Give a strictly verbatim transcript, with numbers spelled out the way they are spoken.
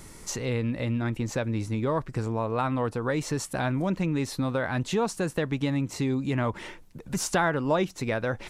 in in nineteen seventies New York, because a lot of landlords are racist, and one thing leads to another, and just as they're beginning to, you know, start a life together,